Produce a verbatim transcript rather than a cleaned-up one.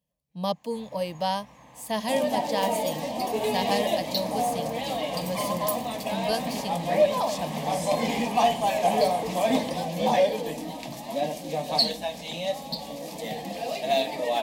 ꯃꯄꯨꯡ ꯑꯣꯏꯕ ꯁꯍꯔ ꯃꯆꯥꯁꯤꯡ, ꯁꯍꯔ ꯑꯆꯧꯕꯁꯤꯡ ꯑꯃꯁꯨꯡ ꯈꯨꯡꯒꯪꯁꯤꯡꯕꯨ ꯁꯝꯅꯩ꯫